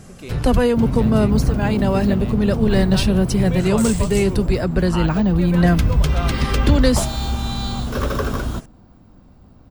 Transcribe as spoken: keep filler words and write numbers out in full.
طبعا يومكم مستمعين واهلا بكم الى اولى نشرات هذا اليوم. البدايه بابرز العناوين. تونس